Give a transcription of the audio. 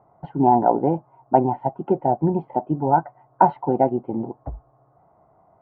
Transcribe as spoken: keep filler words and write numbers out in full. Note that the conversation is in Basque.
Osasunean gaude, baina zatiketa administratiboak asko eragiten du.